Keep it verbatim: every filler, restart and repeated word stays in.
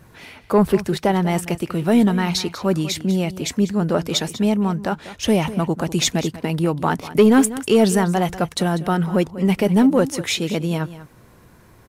Konfliktust elemezgetik, hogy vajon a másik hogy is, miért is, mit gondolt, és azt miért mondta, saját magukat ismerik meg jobban. De én azt érzem veled kapcsolatban, hogy neked nem volt szükséged ilyen